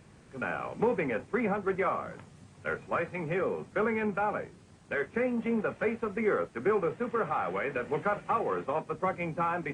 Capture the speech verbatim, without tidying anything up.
Now, moving at three hundred yards. They're slicing hills, filling in valleys. They're changing the face of the earth to build a superhighway that will cut hours off the trucking time between